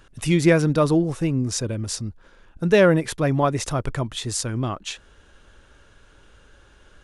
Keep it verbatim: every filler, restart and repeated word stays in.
"Enthusiasm does all things," said Emerson, and therein explain why this type accomplishes so much.